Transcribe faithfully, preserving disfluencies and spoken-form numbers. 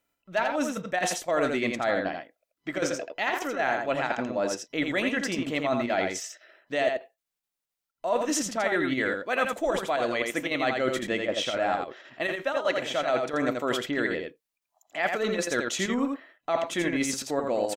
that was the best part of the entire night. Because after that, what happened was a Ranger team came on the ice that, of this entire year, but of course, by the way, it's the game I go to, they get shut out. And it felt like a shutout during the first period. After they missed their two opportunities to score goals,